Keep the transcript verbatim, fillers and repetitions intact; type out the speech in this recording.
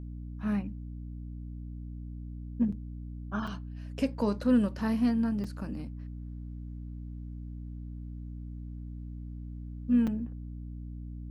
はい。うん。ああ、結構取るの大変なんですかね？うん。